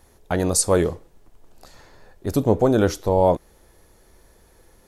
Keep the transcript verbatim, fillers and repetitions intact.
а не на свое. И тут мы поняли, что